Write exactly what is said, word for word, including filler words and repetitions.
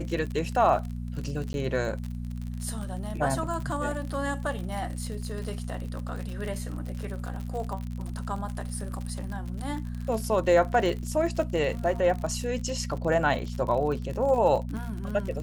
できるっていう人は時々いる。そうだね、場所が変わるとやっぱりね集中できたりとかリフレッシュもできるから効果も高まったりするかもしれないもんね。そうそうでやっぱりそういう人って大体やっぱ週いちしか来れない人が多いけど、うんうん、だけど